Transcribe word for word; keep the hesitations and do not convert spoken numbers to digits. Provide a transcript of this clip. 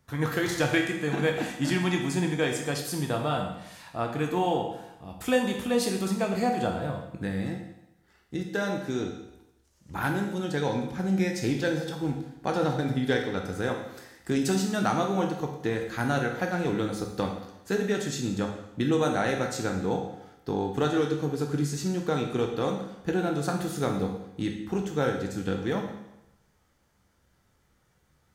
강력하게 주장을 했기 때문에 이 질문이 무슨 의미가 있을까 싶습니다만 아, 그래도 어, 플랜 B, 플랜 C를 또 생각을 해야 되잖아요. 네. 일단 그 많은 분을 제가 언급하는 게 제 입장에서 조금 빠져나가는 일이 것 같아서요. 그 이천십 년 남아공 월드컵 때 가나를 팔 강에 올려놨었던 세르비아 출신이죠. 밀로반 라에바치 감독, 또 브라질 월드컵에서 그리스 십육 강 이끌었던 페르난도 산토스 감독, 이 포르투갈 지도자고요.